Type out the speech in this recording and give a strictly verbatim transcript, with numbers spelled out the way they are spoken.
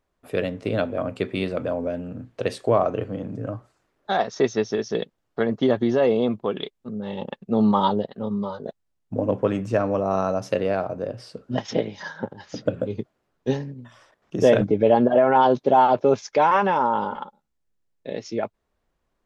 Fiorentina, abbiamo anche Pisa, abbiamo ben tre squadre, quindi no? Eh, sì, sì, sì, sì. Fiorentina, Pisa e Empoli. Non è- non male, non male. Monopolizziamo la, la Serie A adesso. La Serie A, sì. Chissà. Senti, per andare a un'altra Toscana, eh, sì,